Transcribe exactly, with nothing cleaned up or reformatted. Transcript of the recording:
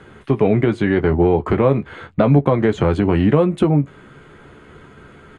또 옮겨지게 되고 그런 남북관계 좋아지고 이런 좀